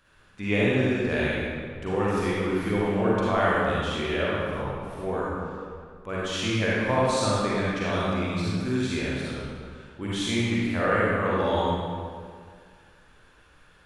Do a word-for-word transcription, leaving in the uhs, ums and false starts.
the end of the day, Dorothy would feel more tired than she had ever felt before, but she had caught something in John Dean's enthusiasm, which seemed to carry her along